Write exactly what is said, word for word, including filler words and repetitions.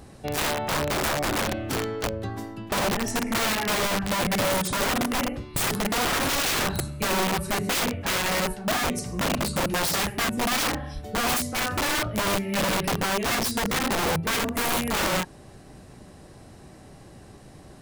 Ahora se crea la medio solamente sujetándonos que ofrece a Fanbase. Pues con la sala funcional un espacio en el que podría disfrutar del deporte,